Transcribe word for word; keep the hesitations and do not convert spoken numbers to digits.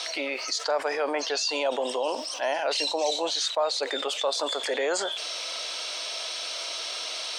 que estava realmente assim em abandono, né? Assim como alguns espaços aqui do Hospital Santa Teresa.